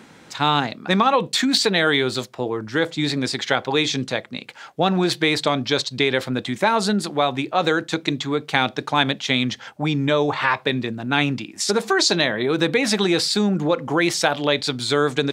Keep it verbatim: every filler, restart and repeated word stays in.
time. They modeled two scenarios of polar drift using this extrapolation technique. One was based on just data from the two thousands, while the other took into account the climate change we know happened in the nineties. For the first scenario, they basically assumed what GRACE satellites observed in the